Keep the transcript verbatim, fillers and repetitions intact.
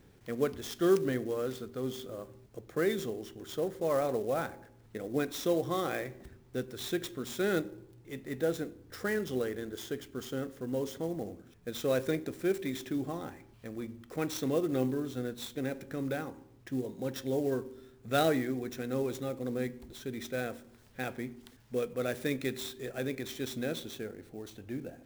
And what disturbed me was that those uh, appraisals were so far out of whack, you know, went so high that the six percent, it, it doesn't translate into six percent for most homeowners. And so I think the fifty is too high. And we crunched some other numbers, and it's going to have to come down to a much lower value, which I know is not going to make the city staff happy. But but I think it's I think it's just necessary for us to do that.